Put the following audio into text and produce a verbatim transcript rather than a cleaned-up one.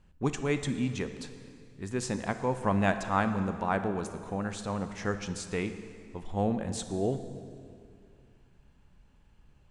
Which way to Egypt? Is this an echo from that time when the Bible was the cornerstone of church and state, of home and school?